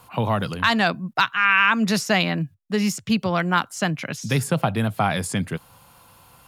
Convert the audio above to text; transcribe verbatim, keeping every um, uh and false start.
wholeheartedly. I know. I, I'm just saying these people are not centrist. They self-identify as centrist.